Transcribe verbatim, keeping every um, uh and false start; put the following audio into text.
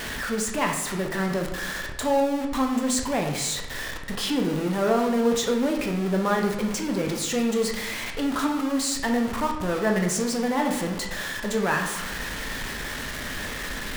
whose guest with a kind of tall, ponderous grace, peculiar in her own, and which awakened in the mind of intimidated strangers incongruous and improper reminiscences of an elephant, a giraffe,